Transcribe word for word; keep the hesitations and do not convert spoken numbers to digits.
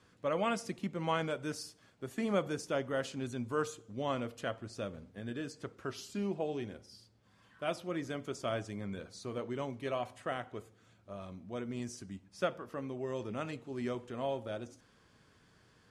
But I want us to keep in mind that this the theme of this digression is in verse one of chapter seven, and it is to pursue holiness. That's what he's emphasizing in this, so that we don't get off track with um, what it means to be separate from the world and unequally yoked and all of that. It's